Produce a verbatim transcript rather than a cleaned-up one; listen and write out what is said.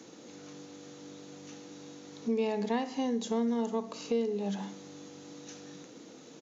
биография джона рокфеллера